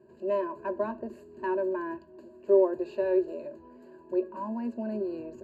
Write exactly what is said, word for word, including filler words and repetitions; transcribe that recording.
Now, I brought this out of my drawer to show you. We always want to use